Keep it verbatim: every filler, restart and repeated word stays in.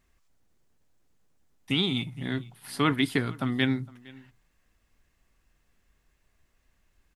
Sí, eh, súper brígido también.